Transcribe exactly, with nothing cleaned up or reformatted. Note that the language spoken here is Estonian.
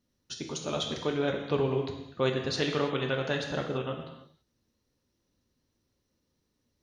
Võrgustikust valas vaid Kolju toruluud, roided ja selgroog olid aga täiesti ära kõdunenud.